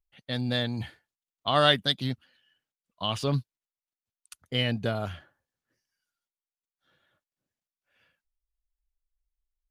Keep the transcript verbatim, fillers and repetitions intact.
And then, all right, thank you. Awesome. And, uh,